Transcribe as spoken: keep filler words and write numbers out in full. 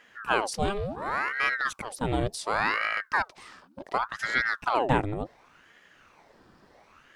Если слишком становится на протяжении календарного